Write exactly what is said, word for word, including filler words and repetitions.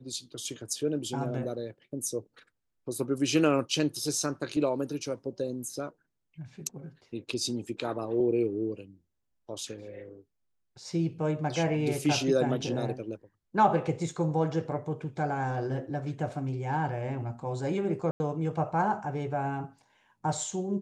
disintossicazione bisogna ah, andare, penso, posto più vicino erano centosessanta chilometri, cioè potenza, che, che significava ore e ore, cose sì, poi magari difficili da immaginare per l'epoca. No, perché ti sconvolge proprio tutta la, la, la vita familiare, è eh, una cosa. Io mi ricordo, mio papà aveva assunto